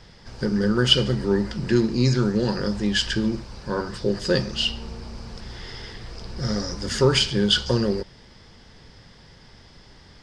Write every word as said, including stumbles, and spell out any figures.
that members of a group do either one of these two harmful things. Uh, the first is unawareness.